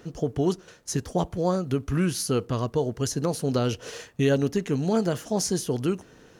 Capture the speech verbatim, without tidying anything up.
propose, c'est trois points de plus par rapport au précédent sondage. Et à noter que moins d'un Français sur deux